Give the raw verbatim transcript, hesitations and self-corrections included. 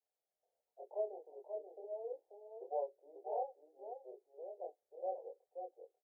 According to the dictionary, to walk, to walk, to use, never, never, tragic.